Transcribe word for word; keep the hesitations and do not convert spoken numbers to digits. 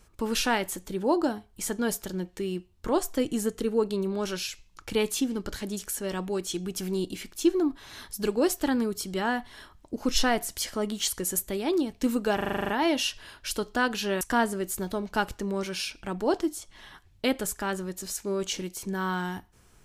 повышается тревога, и с одной стороны ты просто из-за тревоги не можешь креативно подходить к своей работе и быть в ней эффективным, с другой стороны у тебя ухудшается психологическое состояние, ты выгораешь, что также сказывается на том, как ты можешь работать, это сказывается в свою очередь на